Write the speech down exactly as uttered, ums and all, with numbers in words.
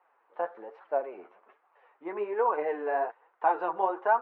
ta' tliet ftarijiet. Jemilu il-Times of Malta